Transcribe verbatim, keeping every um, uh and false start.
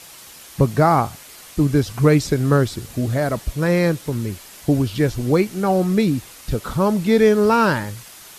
But God, through this grace and mercy, who had a plan for me, who was just waiting on me to come get in line